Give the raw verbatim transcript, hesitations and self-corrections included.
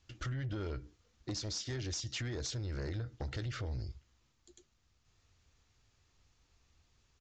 plus de et son siège est situé à Sunnyvale, en Californie.